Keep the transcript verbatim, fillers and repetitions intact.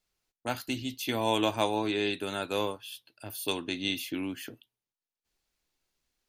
وقتی هیچی حال و هوای عید و نداشت افسردگی شروع شد.